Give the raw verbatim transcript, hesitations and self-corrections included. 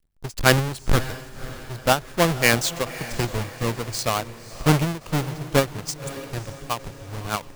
His timing was perfect. His back-flung hand struck the table and hurled it aside, plunging the candle into darkness as the candle toppled and went out.